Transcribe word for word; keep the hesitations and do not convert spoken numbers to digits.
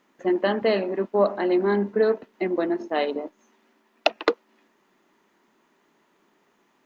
representante del grupo alemán Krupp en Buenos Aires.